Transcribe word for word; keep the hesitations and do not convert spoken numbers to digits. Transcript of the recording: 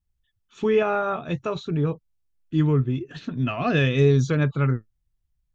Fui a Estados Unidos y volví. No, eh, suena extraordinario.